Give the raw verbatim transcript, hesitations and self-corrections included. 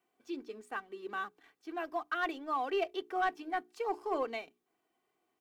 进前送礼嘛，即摆讲阿玲哦，你的一哥啊真正足好呢。